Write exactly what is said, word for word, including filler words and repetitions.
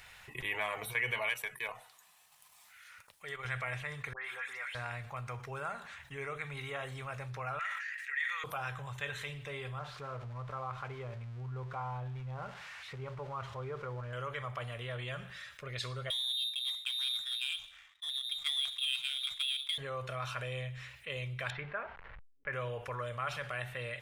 Y nada, no sé qué te parece, tío. Oye, pues me parece increíble, tío. O sea, en cuanto pueda, yo creo que me iría allí una temporada. Lo único que para conocer gente y demás, claro, como no trabajaría en ningún local ni nada, sería un poco más jodido, pero bueno, yo creo que me apañaría bien, porque seguro que yo trabajaré en casita, pero por lo demás me parece